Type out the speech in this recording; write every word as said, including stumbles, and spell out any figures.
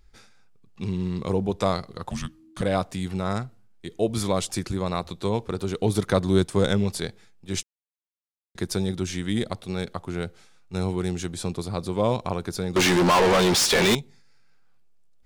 mm, robota akože kreatívna je obzvlášť citlivá na toto, pretože ozrkadľuje tvoje emócie. Kdežto keď sa niekto živí, a to ne, akože nehovorím, že by som to zhadzoval, ale keď sa niekto živí malovaním steny,